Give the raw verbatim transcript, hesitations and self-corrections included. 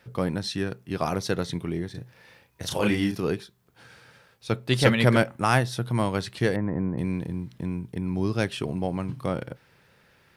går ind og siger, i rette sætter sin kollega og siger, jeg tror lige, du ved ikke, så, det kan så man ikke kan man, nej, så kan man jo risikere en, en, en, en, en, en modreaktion, hvor man går,